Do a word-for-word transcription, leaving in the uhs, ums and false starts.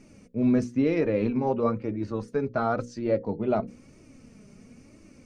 un mestiere e il modo anche di sostentarsi, ecco, quella